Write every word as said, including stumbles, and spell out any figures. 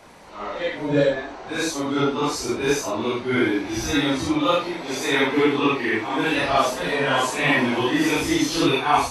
that this one good looks to this I look good. You say I'm too lucky, you say I'm good looking. I'm in the house, staying outstanding. Well, these M Cs chilling out.